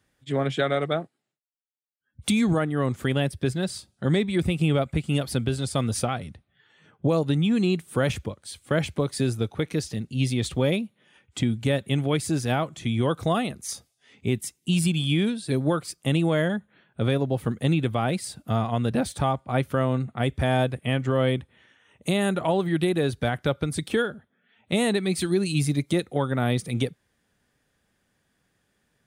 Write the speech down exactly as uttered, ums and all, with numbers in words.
Do you want to shout out about? Do you run your own freelance business? Or maybe you're thinking about picking up some business on the side? Well, then you need FreshBooks. FreshBooks is the quickest and easiest way to get invoices out to your clients. It's easy to use. It works anywhere, available from any device uh, on the desktop, iPhone, iPad, Android, and all of your data is backed up and secure. And it makes it really easy to get organized and get